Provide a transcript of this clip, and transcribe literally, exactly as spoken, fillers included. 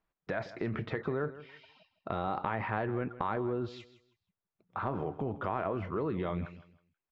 desk in particular, uh, I had when I was, oh, oh God, I was really young.